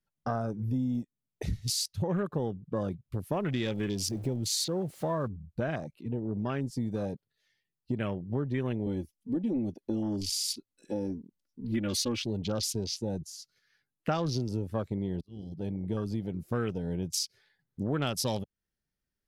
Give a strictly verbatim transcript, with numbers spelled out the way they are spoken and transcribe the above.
uh, the historical like profundity of it is it goes so far back, and it reminds you that, you know, we're dealing with we're dealing with ills, uh, you know, social injustice that's thousands of fucking years old and goes even further, and it's we're not solving